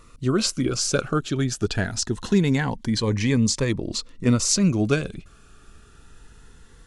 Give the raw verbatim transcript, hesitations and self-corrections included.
Eurystheus set Hercules the task of cleaning out these Augean stables in a single day.